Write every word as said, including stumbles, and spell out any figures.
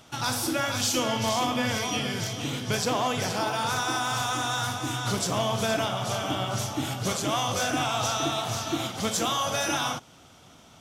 اصلا شما بگید به جای حرم کجا برم کجا برم کجا برم